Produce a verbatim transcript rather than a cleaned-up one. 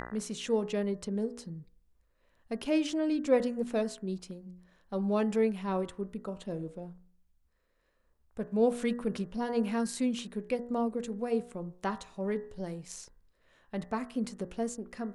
Missus Shaw journeyed to Milton, occasionally dreading the first meeting and wondering how it would be got over, but more frequently planning how soon she could get Margaret away from that horrid place and back into the pleasant company